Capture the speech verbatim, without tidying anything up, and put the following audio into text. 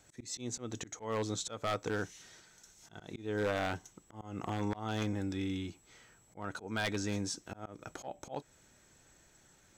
if you've seen some of the tutorials and stuff out there, uh, either uh, on online in the or in a couple magazines, uh, Paul, Paul